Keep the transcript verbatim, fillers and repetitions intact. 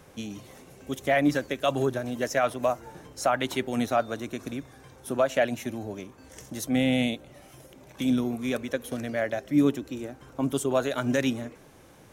कि कुछ कह नहीं सकते कब हो जानी। जैसे आज सुबह साढ़े छः पौने सात बजे के करीब सुबह शेलिंग शुरू हो गई, जिसमें तीन लोगों की अभी तक सुनने में डेथ भी हो चुकी है। हम तो सुबह से अंदर ही हैं।